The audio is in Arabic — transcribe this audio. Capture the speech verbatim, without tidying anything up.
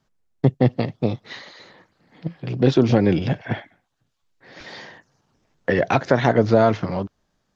البسوا الفانيلا. هي اكتر حاجه تزعل في موضوع